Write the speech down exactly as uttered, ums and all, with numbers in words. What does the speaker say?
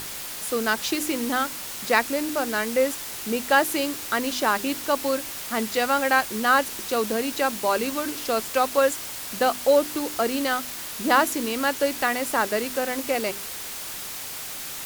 Sonakshi Sinha, Jacqueline Fernandes, Mika Singh आनी शाहिद कपूर हांचे वांगडा नाज चौधरीच्या Bollywood showstoppers the O two Aryna ह्या सिनेमांतय ताणें सादरीकरण केलें.